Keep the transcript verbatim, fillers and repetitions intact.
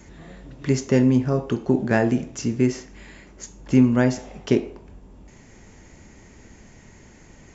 Please Tell Me How to Cook Garlic Chives Steamed Rice Cake